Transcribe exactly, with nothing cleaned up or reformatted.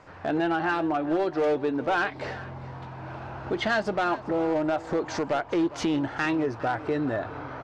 And then I have my wardrobe in the back, which has about oh, enough hooks for about eighteen hangers back in there.